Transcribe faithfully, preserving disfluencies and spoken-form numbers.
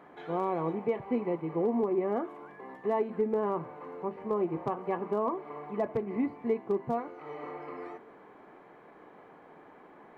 Voilà, en liberté, il a des gros moyens. Là, il démarre. Franchement, il n'est pas regardant. Il appelle juste les copains.